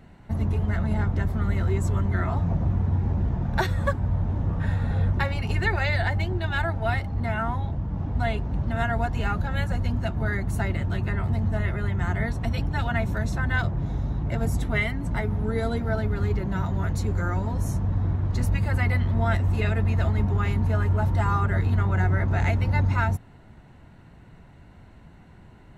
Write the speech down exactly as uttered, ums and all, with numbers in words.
Thinking that we have definitely at least one girl. I mean, either way, I think no matter what now, like, no matter what the outcome is, I think that we're excited. Like, I don't think that it really matters. I think that when I first found out it was twins, I really, really, really did not want two girls. Just because I didn't want Theo to be the only boy and feel like left out or, you know, whatever. But I think I'm past